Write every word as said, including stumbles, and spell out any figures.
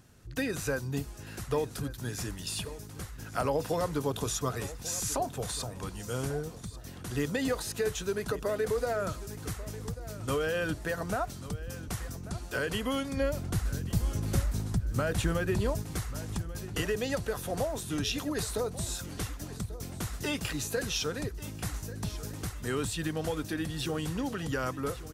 des années dans toutes mes émissions. Alors au programme de votre soirée cent pour cent bonne humeur, les meilleurs sketchs de mes copains les Baudins. Noël Perna, Danny Boone, Mathieu Madénian et les meilleures performances de Giroud et Stotz et Christelle Chollet. Mais aussi des moments de télévision inoubliables